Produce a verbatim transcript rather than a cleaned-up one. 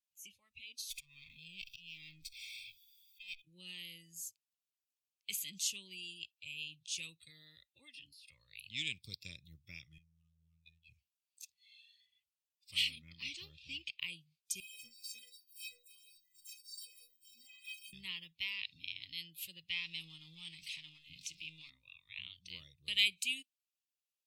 sixty-four page story, and it was essentially a Joker origin story. You didn't put that in your Batman one oh one, did you? If I remember I don't correctly. think I did. Not a Batman, and for the Batman one oh one, I kind of wanted it to be more well-rounded. Right, right. But I do